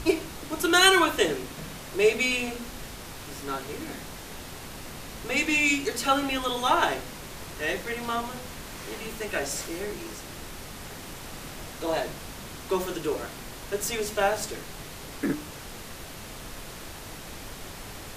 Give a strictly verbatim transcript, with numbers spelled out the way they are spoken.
What's the matter with him? Maybe he's not here. Maybe you're telling me a little lie. Hey, pretty mama? Maybe you think I scare easy. Go ahead. Go for the door. Let's see who's faster.